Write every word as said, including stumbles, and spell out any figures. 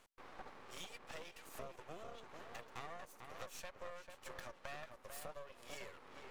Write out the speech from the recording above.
He paid for the wool and asked the shepherd to come back the following year.